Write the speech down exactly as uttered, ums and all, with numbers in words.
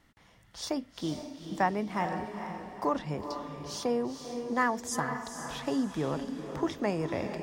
lleici, felinheli, gwrhyd, lliw, nawdd sant, rheibiwr, pwll meurig.